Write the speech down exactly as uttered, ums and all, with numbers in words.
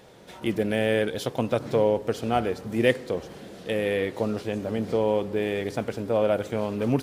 y tener esos contactos personales directos eh, con los ayuntamientos de, que se han presentado de la región de Murcia.